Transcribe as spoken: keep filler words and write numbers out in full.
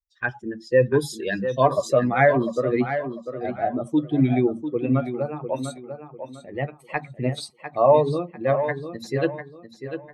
حالتي النفسيه بص يعني الحوار اثر معايا للدرجه دي. ابقى مقفول طول اليوم، كل ما ادخل العب افصل. اللعبه بتتحكم في نفسي. اه والله اللعبه بتتحكم في نفسيتك.